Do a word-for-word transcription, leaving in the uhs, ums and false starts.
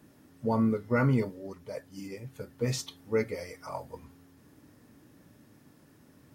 Won the Grammy Award that year for Best Reggae Album.